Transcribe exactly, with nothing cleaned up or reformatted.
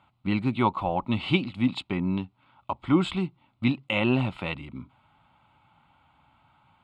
hvilket gjorde kortene helt vildt spændende, og pludselig ville alle have fat i dem.